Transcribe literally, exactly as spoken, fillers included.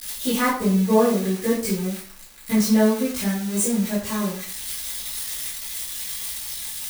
He had been royally good to her, and no return was in her power.